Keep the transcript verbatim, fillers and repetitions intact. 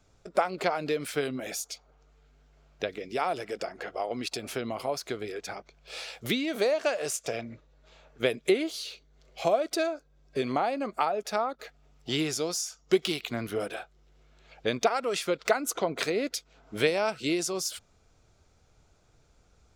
Gedanke an dem Film ist. Der geniale Gedanke, warum ich den Film auch ausgewählt habe. Wie wäre es denn, wenn ich heute in meinem Alltag Jesus begegnen würde? Denn dadurch wird ganz konkret, wer Jesus